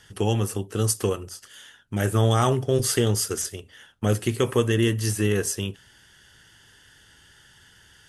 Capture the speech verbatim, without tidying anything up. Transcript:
sintomas ou transtornos, mas não há um consenso assim. Mas o que que eu poderia dizer assim?